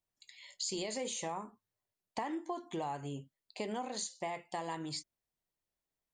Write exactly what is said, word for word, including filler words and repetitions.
Si és això, tant pot l'odi, que no respecta l'amistat.